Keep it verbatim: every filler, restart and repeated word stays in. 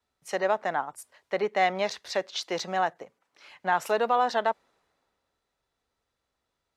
devatenáct, tedy téměř před čtyřmi lety. Následovala řada